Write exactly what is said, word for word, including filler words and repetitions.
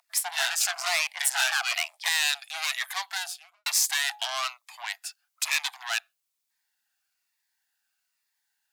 Someone is right, it's exactly. not happening. And you know, your compass, you got to stay on point to end up in the right